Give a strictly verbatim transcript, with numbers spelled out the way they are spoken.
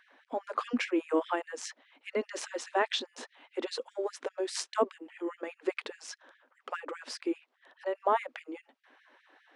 On the contrary, your highness, in indecisive actions, it is always the most stubborn who remain victors, replied Raevski, and in my opinion,